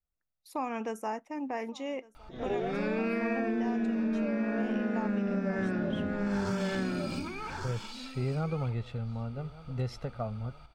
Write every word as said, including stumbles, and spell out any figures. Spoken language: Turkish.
Sonra da zaten bence bıraktıktan sonra bir daha canı çekmemeye illa bir gün başlar. Evet, yeni adıma geçelim madem. Destek almak.